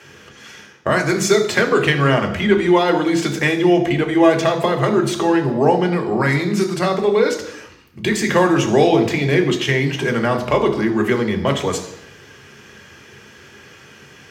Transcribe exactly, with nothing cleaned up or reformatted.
All right, then September came around and P W I released its annual P W I Top five hundred, scoring Roman Reigns at the top of the list. Dixie Carter's role in T N A was changed and announced publicly, revealing a much less